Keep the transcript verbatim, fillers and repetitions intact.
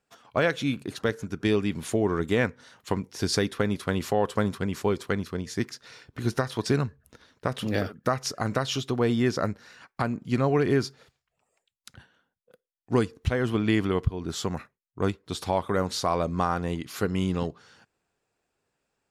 I actually expect them to build even further again from to say twenty twenty-four, twenty twenty-five, twenty twenty-six, because that's what's in him. That's yeah. that's and that's just the way he is. And and you know what it is, right? Players will leave Liverpool this summer, right? There's talk around Salah, Mane, Firmino.